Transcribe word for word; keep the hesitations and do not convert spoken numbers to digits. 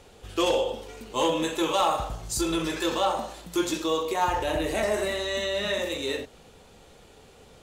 तो ओ मितवा सुन मितवा, तुझको क्या डर है रे, ये